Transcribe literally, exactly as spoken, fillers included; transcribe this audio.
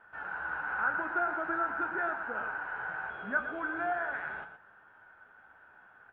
المترجم بلمستين يقول لا